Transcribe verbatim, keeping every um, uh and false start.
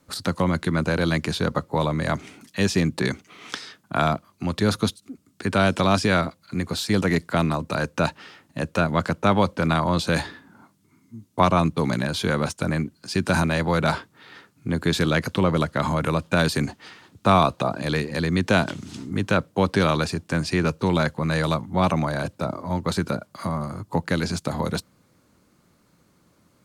kaksituhattakolmekymmentä edelleenkin syöpäkuolemia esiintyy. Ää, mutta joskus pitää ajatella asiaa niin kuin siltäkin kannalta, että, että vaikka tavoitteena on se parantuminen syövästä, niin sitähän ei voida nykyisillä eikä tulevillakaan hoidolla täysin taata. Eli, eli mitä, mitä potilaalle sitten siitä tulee, kun ei olla varmoja, että onko sitä kokeellisesta hoidosta